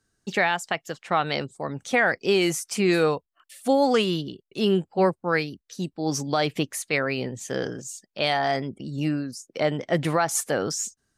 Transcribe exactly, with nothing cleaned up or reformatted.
major aspects of trauma-informed care is to fully incorporate people's life experiences and use and address those